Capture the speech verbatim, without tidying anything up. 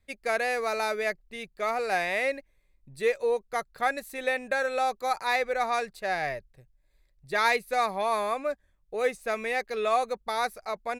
करैवला व्यक्ति कहलनि जे ओ कखन सिलेंडर लऽ कऽ आबि रहल छथि, जाहिसँ हम ओहि समयक लगपास अपन